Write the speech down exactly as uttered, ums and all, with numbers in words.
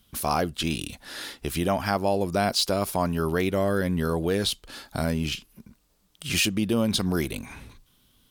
five G. If you don't have all of that stuff on your radar and your WISP, uh, you, sh- you should be doing some reading.